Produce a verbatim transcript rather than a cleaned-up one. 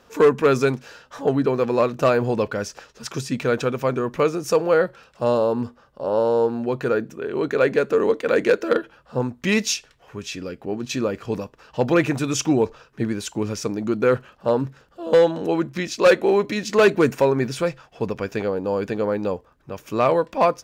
for a present. Oh, we don't have a lot of time. Hold up, guys. Let's go see. Can I try to find her a present somewhere? Um, um, what could I, what could I get her? What can I get her? Um, Peach. What would she like? What would she like? Hold up. I'll break into the school. Maybe the school has something good there. Um, um, what would Peach like? What would Peach like? Wait, follow me this way. Hold up. I think I might know. I think I might know. Now, flower pots.